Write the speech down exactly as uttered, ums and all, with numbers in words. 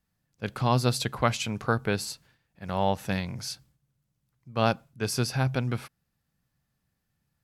that cause us to question purpose in all things. But this has happened before.